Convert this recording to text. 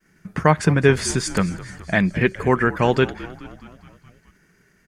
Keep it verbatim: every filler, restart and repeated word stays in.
approximative system, and Pitt Corder called it